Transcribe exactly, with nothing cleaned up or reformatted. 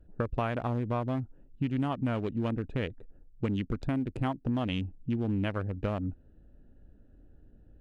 replied Ali Baba. "You do not know what you undertake. When you pretend to count the money, you will never have done."